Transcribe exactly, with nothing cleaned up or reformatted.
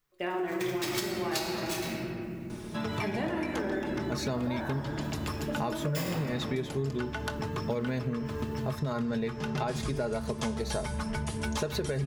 down every once in a while. And then I heard. अस्सलाम वालेकुम, आप सुन रहे हैं एस बी एस उर्दू और मैं हूँ अफनान मलिक। आज की ताज़ा खबरों के साथ सबसे पहले